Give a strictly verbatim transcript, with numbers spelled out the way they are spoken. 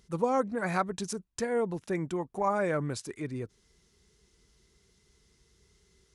The Wagner habit is a terrible thing to acquire, Mister Idiot.